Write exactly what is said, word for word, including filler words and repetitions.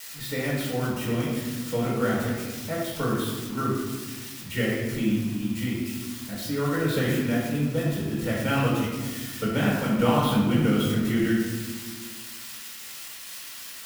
Stands for Joint Photographic Experts Group, J P E G. That's the organization that invented the technology. But back when DOS and Windows computers